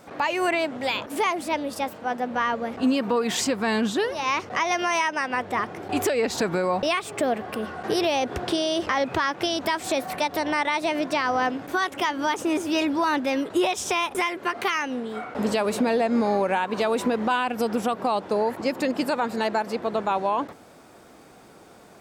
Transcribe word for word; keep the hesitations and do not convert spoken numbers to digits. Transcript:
Pajury ble. Węże mi się spodobały. I nie boisz się węży? Nie, ale moja mama tak. I co jeszcze było? Jaszczurki i rybki, alpaki i to wszystkie, to na razie widziałem. Fotka właśnie z wielbłądem i jeszcze z alpakami. Widziałyśmy lemura, widziałyśmy bardzo dużo kotów. Dziewczynki, co wam się najbardziej podobało?